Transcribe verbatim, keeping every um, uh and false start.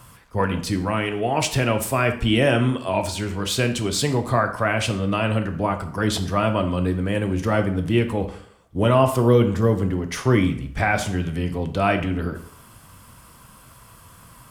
According to Ryan Walsh, ten oh five p.m., officers were sent to a single-car crash on the nine hundred block of Grayson Drive on Monday. The man who was driving the vehicle went off the road and drove into a tree. The passenger of the vehicle died due to her